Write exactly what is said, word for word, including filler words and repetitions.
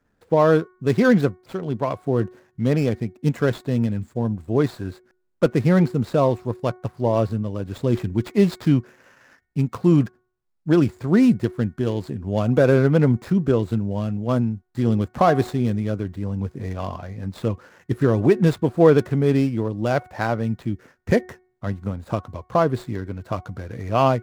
As far, the hearings have certainly brought forward many, I think, interesting and informed voices, but the hearings themselves reflect the flaws in the legislation, which is to include really three different bills in one, but at a minimum two bills in one, one dealing with privacy and the other dealing with A I. And so if you're a witness before the committee, you're left having to pick, are you going to talk about privacy or are you going to talk about A I?